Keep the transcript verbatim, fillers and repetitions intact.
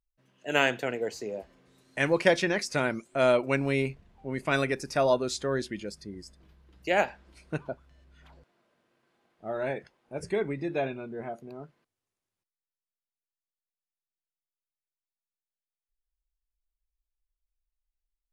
And I'm Tony Garcia. And we'll catch you next time uh, when we when we finally get to tell all those stories we just teased. Yeah. All right. That's good. We did that in under half an hour.